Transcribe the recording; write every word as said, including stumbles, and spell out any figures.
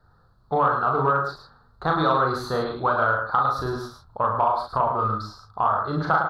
Or in other words, can we already say whether Alice's or Bob's problems are intractable